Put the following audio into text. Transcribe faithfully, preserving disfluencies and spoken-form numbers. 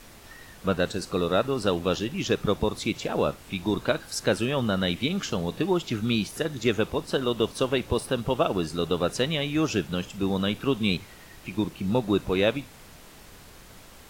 Badacze z Colorado zauważyli, że proporcje ciała w figurkach wskazują na największą otyłość w miejscach, gdzie w epoce lodowcowej postępowały zlodowacenia i o żywność było najtrudniej. Figurki mogły pojawić